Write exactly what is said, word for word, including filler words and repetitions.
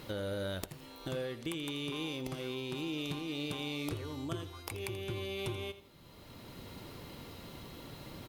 அடிமை உமக்கே